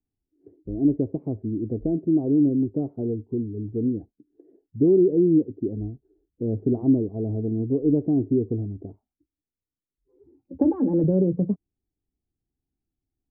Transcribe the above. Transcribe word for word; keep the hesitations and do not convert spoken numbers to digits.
يعني أنا كصحفي إذا كانت المعلومة متاحة للكل للجميع، دوري أين يأتي أنا في العمل على هذا الموضوع إذا كانت هي كلها متاحة؟ طبعا أنا دوري كصحفي